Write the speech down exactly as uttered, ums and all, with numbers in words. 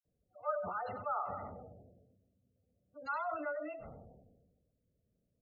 और भाजपा चुनाव लड़ने